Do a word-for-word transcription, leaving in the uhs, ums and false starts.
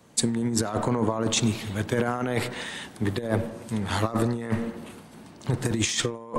se mění zákon o válečných veteránech, kde hlavně tedy šlo